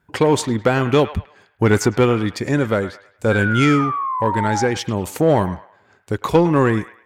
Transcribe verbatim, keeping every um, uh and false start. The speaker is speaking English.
closely bound up with its ability to innovate that a new organizational form, the culinary